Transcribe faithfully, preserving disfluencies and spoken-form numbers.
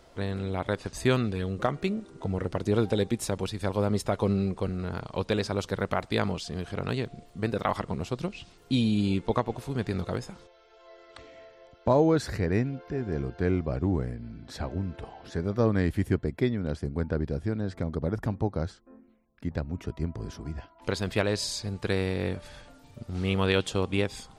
En la recepción de un camping, como repartidor de Telepizza, pues hice algo de amistad con, con uh, hoteles a los que repartíamos y me dijeron, oye, vente a trabajar con nosotros. Y poco a poco fui metiendo cabeza. Pau es gerente del Hotel Barú en Sagunto. Se trata de un edificio pequeño, unas cincuenta habitaciones, que aunque parezcan pocas, quita mucho tiempo de su vida. Presenciales entre un mínimo de ocho o diez